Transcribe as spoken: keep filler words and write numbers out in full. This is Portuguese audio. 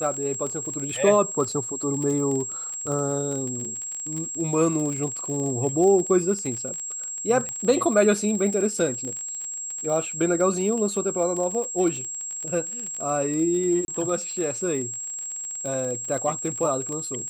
sabe? Aí pode ser um futuro distópico, é. pode ser um futuro meio uh, humano junto com robô, coisas assim, sabe? E é bem comédia, assim, bem interessante, né? Eu acho bem legalzinho, lançou a temporada nova hoje. Aí, tô pra assistir essa aí. É, que é a quarta temporada que lançou.